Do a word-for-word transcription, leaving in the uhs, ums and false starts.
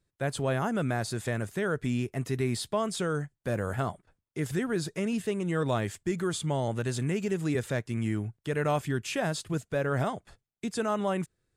That's why I'm a massive fan of therapy and today's sponsor, BetterHelp. If there is anything in your life, big or small, that is negatively affecting you, get it off your chest with BetterHelp. It's an online